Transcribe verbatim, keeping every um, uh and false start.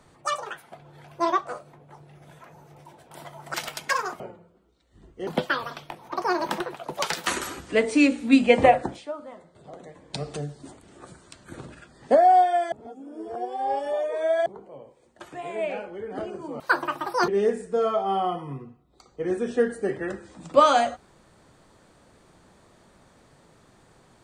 Let's see if we get that. Show them. Okay. Okay. Hey! Oh. We didn't have, we didn't have this one. It is the um. It is a shirt sticker, but.